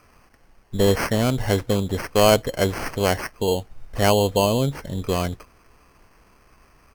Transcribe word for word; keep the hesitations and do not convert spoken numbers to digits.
Their sound has been described as thrashcore, power violence and grindcore.